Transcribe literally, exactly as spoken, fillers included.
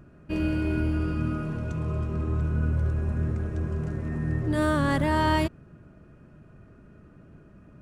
Narayan